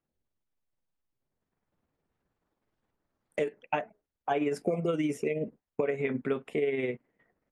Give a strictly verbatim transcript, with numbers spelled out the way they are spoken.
Eh, ah, ahí es cuando dicen, por ejemplo, que